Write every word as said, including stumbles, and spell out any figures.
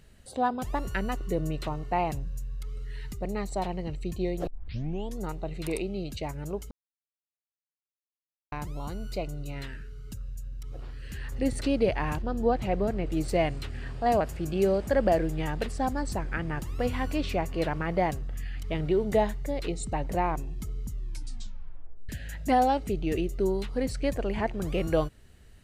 Keselamatan anak demi konten. Penasaran dengan videonya? Nonton video ini, jangan lupa loncengnya. Rizky D A membuat heboh netizen lewat video terbarunya bersama sang anak P H K Syakir Ramadan yang diunggah ke Instagram. Dalam video itu, Rizky terlihat menggendong